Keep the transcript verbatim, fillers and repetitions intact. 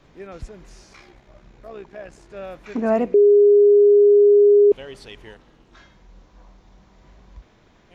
you know, since probably past uh, fifteen. Very safe here.